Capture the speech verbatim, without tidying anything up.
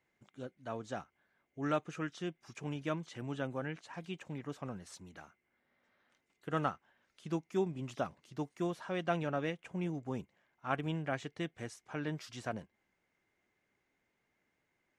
나오자 올라프 숄츠 부총리 겸 재무장관을 차기 총리로 선언했습니다. 그러나 기독교 민주당, 기독교 사회당 연합의 총리 후보인 아르민 라셰트 베스팔렌 주지사는